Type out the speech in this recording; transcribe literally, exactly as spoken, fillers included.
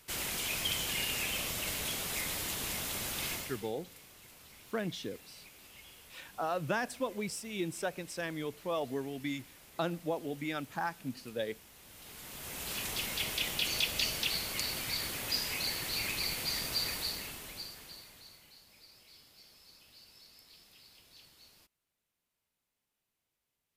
Friendships. Uh, that's what we see in Second Samuel twelve, where we'll be un- what we'll be unpacking today.